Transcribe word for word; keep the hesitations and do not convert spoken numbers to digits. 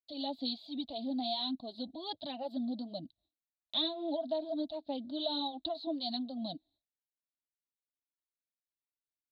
लासै सिबिथाय होनाया आंखौ जोबोद रागा जोंहोदोंमोन। आं अर्डार होनो थाखाय गोलावथार सम नेनांदोंमोन।